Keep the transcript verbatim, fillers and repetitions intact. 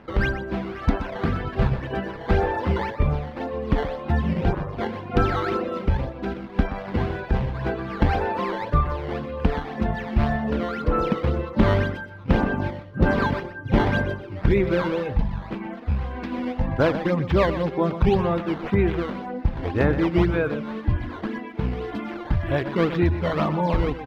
Vivere perché un giorno qualcuno ha deciso che devi vivere, è così per amore.